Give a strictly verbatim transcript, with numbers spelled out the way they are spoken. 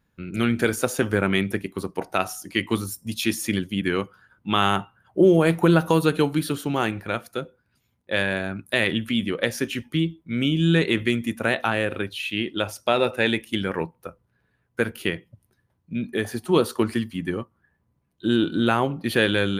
non interessasse veramente che cosa portassi che cosa s dicessi nel video, ma: "Oh, è quella cosa che ho visto su Minecraft?" Ehm, è il video S C P mille ventitré A R C, la spada telekill rotta. Perché, mhmm, ehm, se tu ascolti il video, l l'aud cioè l l